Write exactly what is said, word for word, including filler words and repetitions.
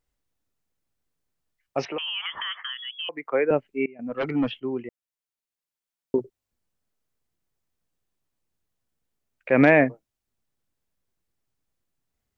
اصل هو بيقيدها في ايه؟ يعني الراجل مشلول يعني. كمان.